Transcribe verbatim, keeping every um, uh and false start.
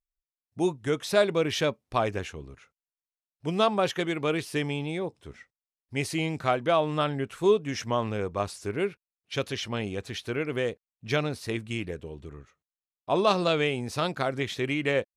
Bu göksel barışa paydaş olur. Bundan başka bir barış zemini yoktur. Mesih'in kalbe alınan lütfu düşmanlığı bastırır, çatışmayı yatıştırır ve canı sevgiyle doldurur. Allah'la ve insan kardeşleriyle